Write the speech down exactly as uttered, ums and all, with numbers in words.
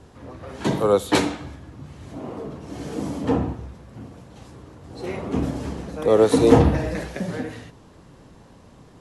Ahora sí. Sí. Ahora sí.